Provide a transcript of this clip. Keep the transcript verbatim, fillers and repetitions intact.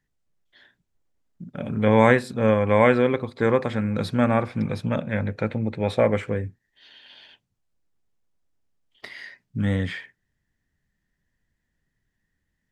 لو عايز آه، لو عايز اقول لك اختيارات عشان الاسماء، انا عارف ان الاسماء يعني بتاعتهم بتبقى صعبة شوية. ماشي.